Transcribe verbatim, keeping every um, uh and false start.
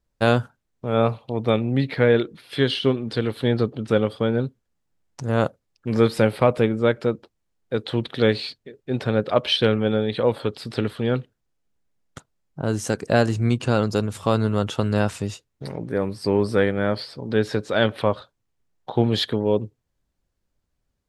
Ja, Ja, wo dann Michael vier Stunden telefoniert hat mit seiner Freundin ja, und selbst sein Vater gesagt hat, er tut gleich Internet abstellen, wenn er nicht aufhört zu telefonieren. also ich sag ehrlich, Mikael und seine Freundin waren schon nervig. Und die haben so sehr genervt und der ist jetzt einfach komisch geworden.